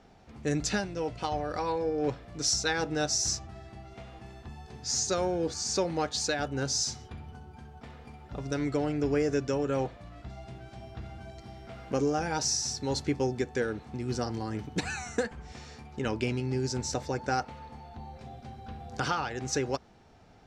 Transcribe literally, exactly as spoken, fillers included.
Nintendo Power, oh, the sadness. So, so much sadness of them going the way of the dodo. But alas, most people get their news online. You know, gaming news and stuff like that. Aha, I didn't say what.